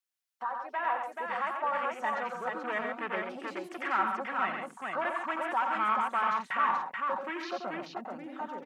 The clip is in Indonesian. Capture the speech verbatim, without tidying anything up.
Pack your bags with high-quality essentials to wear for vacations to come to Quince. Go to quince dot com slash pack for free shipping and three hundred